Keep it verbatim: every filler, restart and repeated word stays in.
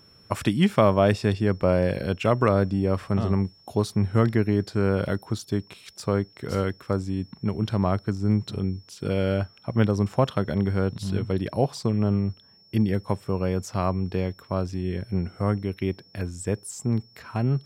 Auf der I F A war ich ja hier bei äh, Jabra, die ja von ah. so einem großen Hörgeräte-Akustikzeug äh, quasi eine Untermarke sind und äh, habe mir da so einen Vortrag angehört, mhm. äh, weil die auch so einen In-Ear-Kopfhörer jetzt haben, der quasi ein Hörgerät ersetzen kann.